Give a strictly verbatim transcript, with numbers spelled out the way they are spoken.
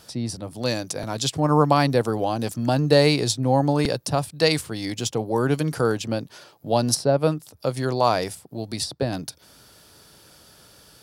season of Lent. And I just want to remind everyone, if Monday is normally a tough day for you, just a word of encouragement, one-seventh of your life will be spent